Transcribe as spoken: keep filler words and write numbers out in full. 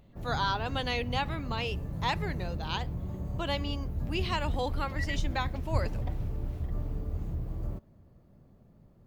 for Adam, and I never might ever know that. But I mean, we had a whole conversation back and forth.